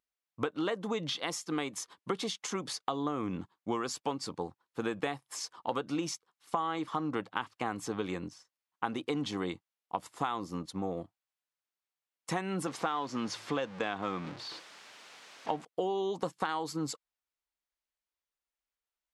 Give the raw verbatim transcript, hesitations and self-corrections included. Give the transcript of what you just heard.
But Ledwidge estimates British troops alone were responsible for the deaths of at least five hundred Afghan civilians and the injury of thousands more. Tens of thousands fled their homes. Of all the thousands